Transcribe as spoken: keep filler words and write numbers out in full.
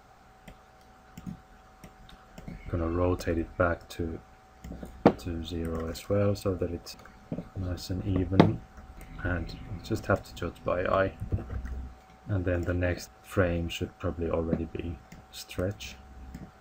Gonna rotate it back to to zero as well, so that it's nice and even, and just have to judge by eye. And then the next frame should probably already be stretch.